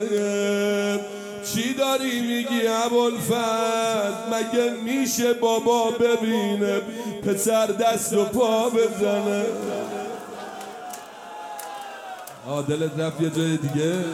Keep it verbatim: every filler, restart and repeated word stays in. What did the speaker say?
چی داری میگی ابوالفضل؟ مگه میشه بابا ببینه پسر دست و پا بزنه؟ آه دلت رفت یه جای دیگه؟